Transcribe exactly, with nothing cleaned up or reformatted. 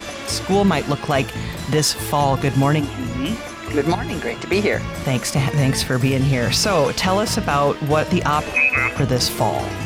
School might look like this fall. Good morning. Mm-hmm. Good morning. Great to be here. Thanks to thanks for being here. So tell us about what the op for this fall.